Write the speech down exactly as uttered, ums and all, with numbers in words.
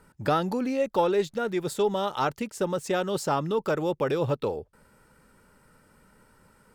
ગાંગુલીએ કોલેજના દિવસોમાં આર્થિક સમસ્યાનો સામનો કરવો પડ્યો હતો.